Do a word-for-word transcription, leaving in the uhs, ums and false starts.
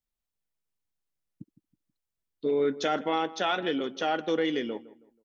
तो चार पांच, चार ले लो, चार तोरई ले लो।